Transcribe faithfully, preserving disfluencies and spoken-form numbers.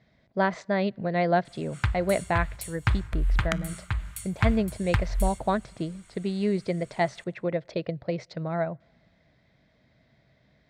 Last night, when I left you, I went back to repeat the experiment, intending to make a small quantity to be used in the test which would have taken place tomorrow.